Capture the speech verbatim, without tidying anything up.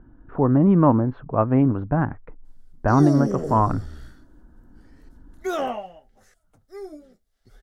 For many moments, Gauvain was back, bounding like a fawn.